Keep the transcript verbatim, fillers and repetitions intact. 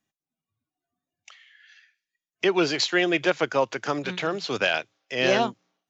It was extremely difficult to come to mm-hmm. terms with that. And yeah.